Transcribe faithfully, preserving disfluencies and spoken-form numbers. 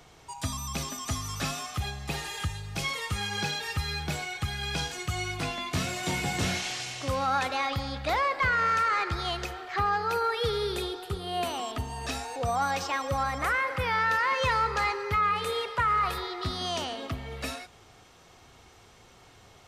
过了一个大年头一天，我向我那个友们来拜年。